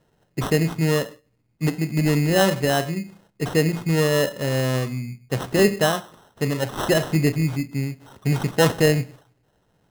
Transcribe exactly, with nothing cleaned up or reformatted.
ist ja nicht nur mit, mit Millionär werden, ist ja nicht nur ähm, das Geld da, sondern auch sehr viele Risiken. Man muss sich vorstellen,